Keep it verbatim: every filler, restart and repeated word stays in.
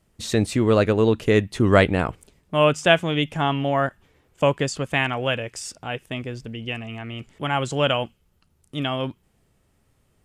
since you were like a little kid to right now? Well, it's definitely become more focused with analytics, I think, is the beginning. I mean, when I was little, you know,